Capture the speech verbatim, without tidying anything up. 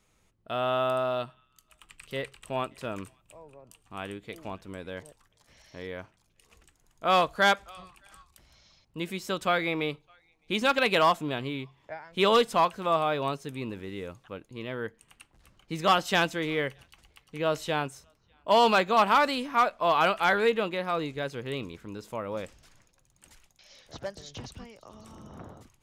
Uh, Kit Quantum. Oh god. Oh, I do Kit Quantum right there. There you go. Oh crap! Newfie's still targeting me. He's not gonna get off of me, man. He he always talks about how he wants to be in the video, but he never. He's got his chance right here. He got his chance. Oh my god! How are they? How? Oh, I don't. I really don't get how these guys are hitting me from this far away. Spencer's chest plate. Oh.